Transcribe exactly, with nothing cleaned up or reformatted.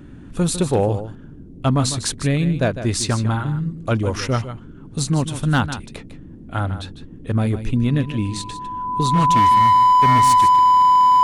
First of all, I must explain that this young man, Alyosha, was not a fanatic, and, in my opinion at least, was not even a mystic.